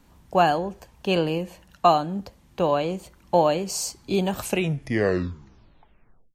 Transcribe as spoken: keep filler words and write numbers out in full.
gweld, gilydd, ond, doedd, oes, un o'ch ffrindiau.